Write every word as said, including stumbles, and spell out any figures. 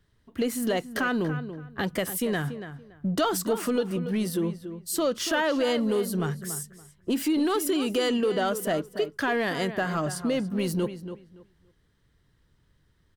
places like Kano and Katsina, dust go follow the breeze o, so try wear nose mask. If you know say you get load outside, quick carry am enter house, make breeze no